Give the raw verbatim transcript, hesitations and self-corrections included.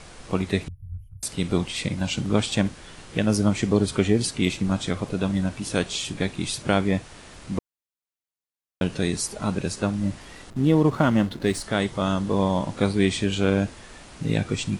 Politechniki Warszawskiej był dzisiaj naszym gościem. Ja nazywam się Borys Kozielski. Jeśli macie ochotę do mnie napisać w jakiejś sprawie, to jest adres do mnie. Nie uruchamiam tutaj Skype'a, bo okazuje się, że jakoś nikt